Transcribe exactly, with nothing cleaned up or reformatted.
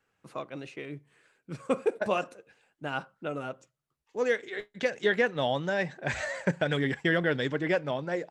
fucking the shoe. But nah, none of that. Well, you're you're getting you're getting on now. I know you're you're younger than me, but you're getting on now.